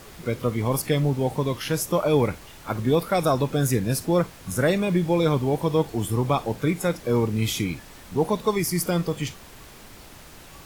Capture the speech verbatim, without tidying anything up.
Petrovi Horskému dôchodok šesťsto eur. Ak by odchádzal do penzie neskôr, zrejme by bol jeho dôchodok už zhruba o tridsať eur nižší. Dôchodkový systém totiž